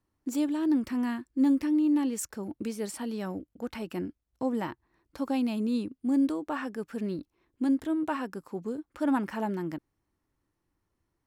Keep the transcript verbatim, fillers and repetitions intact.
जेब्ला नोंथाङा नोंथांनि नालिसखौ बिजिरसालियाव गथायगोन, अब्ला थगायनायनि मोनद' बाहागोफोरनि मोनफ्रोम बाहागोखौबो फोरमान खालामनांगोन।